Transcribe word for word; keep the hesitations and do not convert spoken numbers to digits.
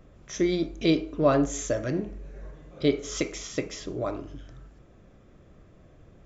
three eight one seven eight six six one